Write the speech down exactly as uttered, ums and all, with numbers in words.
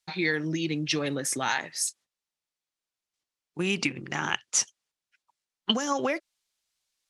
here leading joyless lives. We do not. Well, where